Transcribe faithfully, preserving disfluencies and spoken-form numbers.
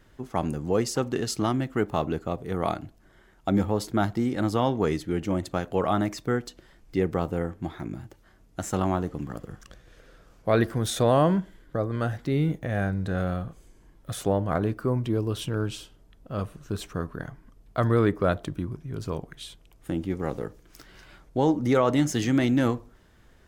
from the Voice of the Islamic Republic of Iran. I'm your host Mahdi, and as always we are joined by Quran expert, dear brother Muhammad. Assalamu alaikum, brother. Wa alaikum assalam, brother Mahdi, and uh, assalamu alaikum, dear listeners of this program. I'm really glad to be with you as always. Thank you, brother. Well, dear audience, as you may know,